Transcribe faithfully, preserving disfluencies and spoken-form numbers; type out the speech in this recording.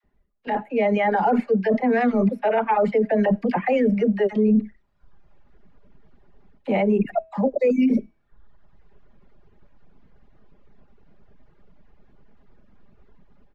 لأ، يعني أنا أرفض ده تمامًا بصراحة، وشايفة إنك متحيّز جدًا ليه. يعني هو ي